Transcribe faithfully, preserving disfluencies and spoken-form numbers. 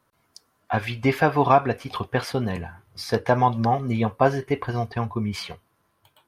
Avis défavorable à titre personnel, cet amendement n'ayant pas été présenté en commission.